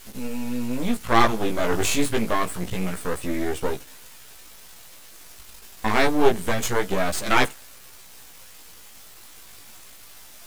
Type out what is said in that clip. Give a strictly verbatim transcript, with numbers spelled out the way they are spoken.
Mm, you've probably met her, but she's been gone from Kingman for a few years, but I would venture a guess, and I've